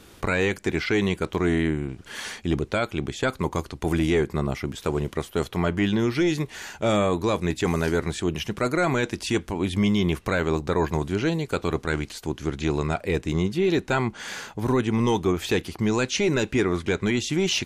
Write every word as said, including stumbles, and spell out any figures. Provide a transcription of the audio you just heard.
проекты, решения, которые либо так, либо сяк, но как-то повлияют на нашу без того непростую автомобильную жизнь. Главная тема, наверное, сегодняшней программы – это те изменения в правилах дорожного движения, которые правительство утвердило на этой неделе. Там вроде много всяких мелочей, на первый взгляд, но есть вещи,